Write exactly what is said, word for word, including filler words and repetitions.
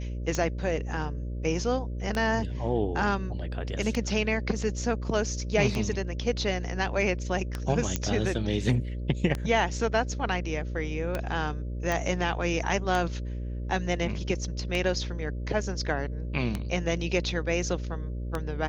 is I put um, basil in a oh, um, oh my God, yes. in a container because it's so close to, yeah, I use it in the kitchen and that way it's like close oh my God, to that's the amazing. yeah. yeah, so that's one idea for you. Um, that in that way I love and um, then if you get some tomatoes from your cousin's garden mm. and then you get your basil from from the